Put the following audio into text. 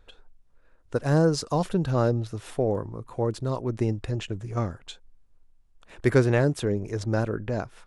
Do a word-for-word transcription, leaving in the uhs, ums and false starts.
that as oftentimes the form accords not with the intention of the art, because in answering is matter deaf,